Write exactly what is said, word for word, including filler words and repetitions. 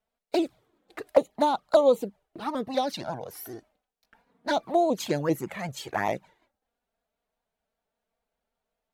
哎哎，那俄罗斯他们不邀请俄罗斯，那目前为止看起来。